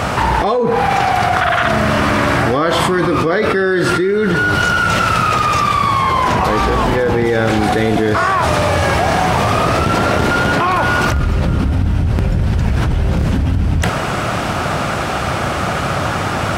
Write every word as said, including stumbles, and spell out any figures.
Oh! Watch for the bikers, dude. It's gonna be um, dangerous.